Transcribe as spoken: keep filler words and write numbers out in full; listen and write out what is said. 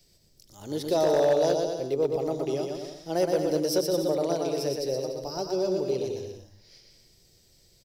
அனுஷ்காவால் கண்டிப்பாக பண்ண முடியும். ஆனால் இப்போ இந்த நிசப்தம் படம்லாம் ரிலீஸ் ஆயிடுச்சு, அதெல்லாம் பார்க்கவே முடியல.